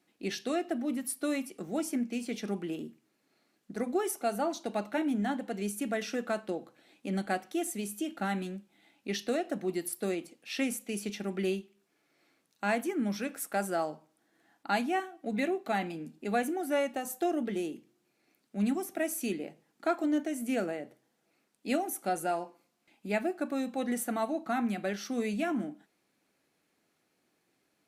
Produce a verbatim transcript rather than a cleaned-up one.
и что это будет стоить восемь тысяч рублей. Другой сказал, что под камень надо подвести большой каток и на катке свести камень, и что это будет стоить шесть тысяч рублей. А один мужик сказал: «А я уберу камень и возьму за это сто рублей». У него спросили, как он это сделает. И он сказал: «Я выкопаю подле самого камня большую яму,